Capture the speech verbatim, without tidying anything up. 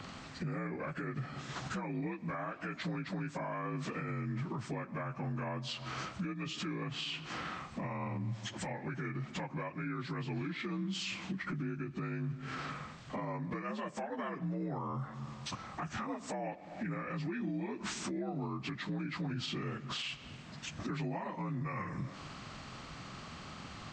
you know, I could kind of look back at twenty twenty-five and reflect back on God's goodness to us. Um, I thought we could talk about New Year's resolutions, which could be a good thing. Um, but as I thought about it more, I kind of thought, you know, as we look forward to twenty twenty-six, there's a lot of unknown.